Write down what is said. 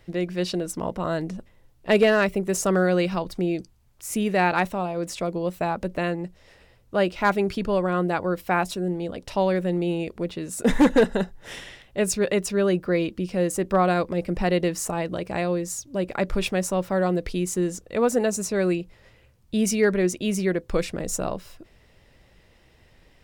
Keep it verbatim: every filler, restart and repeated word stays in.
Big fish in a small pond. Again, I think this summer really helped me see that. I thought I would struggle with that, but then like having people around that were faster than me, like taller than me, which is it's re- it's really great because it brought out my competitive side. Like I always like I push myself hard on the pieces. It wasn't necessarily easier, but it was easier to push myself.